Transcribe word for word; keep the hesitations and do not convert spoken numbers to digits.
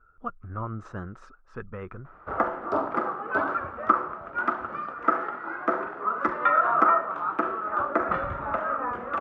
What nonsense, said Bacon.